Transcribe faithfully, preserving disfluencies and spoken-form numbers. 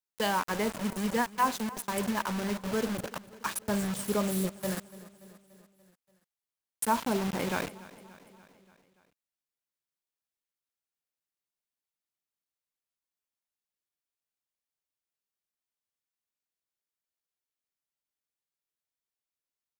عادات جديدة عشان تساعدنا أما نكبر نبقى في أحسن صورة من نفسنا. صح ولا انت ايه رأيك؟